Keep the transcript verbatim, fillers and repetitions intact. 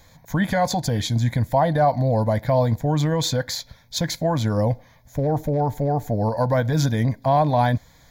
Free consultations. You can find out more by calling four oh six, six four zero, four four four four or by visiting online